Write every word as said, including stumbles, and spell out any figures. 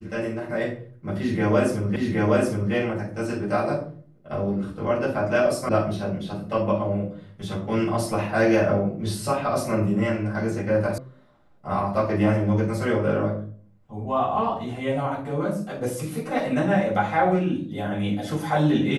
التاني ان احنا ايه، مفيش جواز من غير جواز من غير ما تجتاز البتاع ده او الاختبار ده، فهتلاقي اصلا لا مش هت- مش هتطبق، او مش هتكون اصلح حاجه، او مش صح اصلا دينيا ان حاجه زي كده تحصل. اعتقد يعني من وجهه نظري، ولا ايه رايك؟ هو اه هي لو على الجواز، بس الفكره ان انا بحاول يعني اشوف حل لايه.